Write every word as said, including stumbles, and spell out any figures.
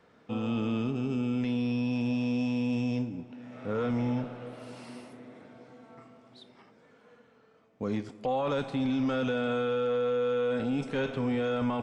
آمين. وإذ قالت الملائكة يا مريم